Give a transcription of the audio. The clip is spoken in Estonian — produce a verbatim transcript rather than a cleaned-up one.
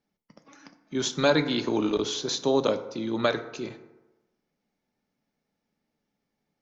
Just märgihullus, sest oodati ju märki.